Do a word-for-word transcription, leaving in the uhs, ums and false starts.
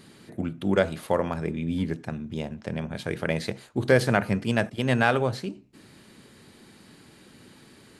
culturas y formas de vivir también tenemos esa diferencia. ¿Ustedes en Argentina tienen algo así?